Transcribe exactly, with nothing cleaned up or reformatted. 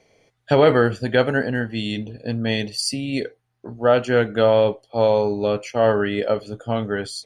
However, the governor intervened and made C. Rajagopalachari of the Congress